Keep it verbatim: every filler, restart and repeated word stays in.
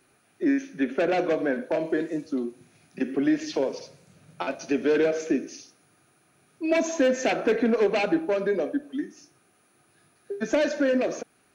is the federal government pumping into the police force at the various states. Most states have taken over the funding of the police. Besides paying of